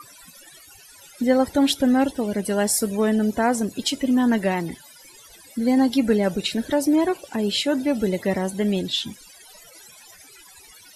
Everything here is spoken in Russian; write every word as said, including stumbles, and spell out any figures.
Дело в том, что Мёртл родилась с удвоенным тазом и четырьмя ногами. Две ноги были обычных размеров, а еще две были гораздо меньше.